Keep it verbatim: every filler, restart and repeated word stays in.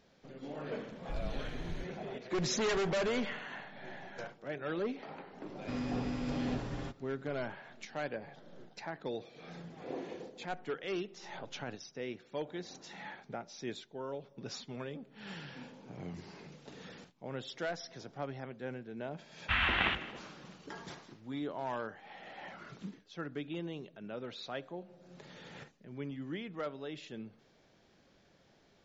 Good morning. It's good to see everybody bright and early. We're going to try to tackle chapter eight. I'll try to stay focused, not see a squirrel this morning. Um, I want to stress, because I probably haven't done it enough, we are sort of beginning another cycle. And when you read Revelation,